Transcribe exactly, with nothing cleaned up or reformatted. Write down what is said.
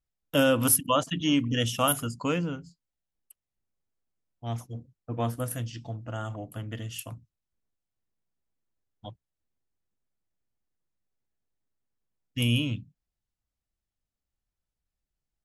Ah, você gosta de brechó, essas coisas? Nossa, eu gosto bastante de comprar roupa em brechó. Sim,